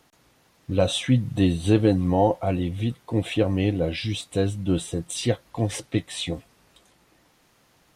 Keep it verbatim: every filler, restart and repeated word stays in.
La suite des événements allait vite confirmer la justesse de cette circonspection.